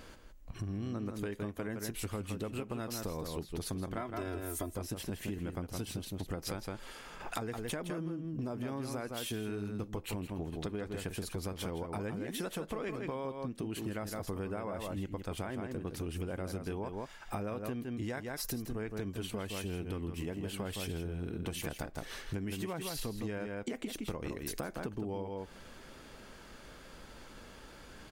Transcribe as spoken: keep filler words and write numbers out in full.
Hmm, na Twojej konferencji przychodzi dobrze ponad sto osób. To są naprawdę fantastyczne firmy, fantastyczne współprace, ale chciałbym nawiązać do początków, do tego, jak to się wszystko zaczęło. Ale nie jak się zaczął projekt, bo o tym tu już nie raz opowiadałaś i nie powtarzajmy tego, co już wiele razy było, ale o tym, jak z tym projektem wyszłaś do ludzi, jak wyszłaś do świata. Wymyśliłaś sobie jakiś projekt, tak? To było...